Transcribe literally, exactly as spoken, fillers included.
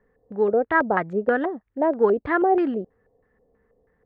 ଗୋଡ଼ଟା ବାଜିଗଲା ନା ଗୋଇଠା ମାରିଲି?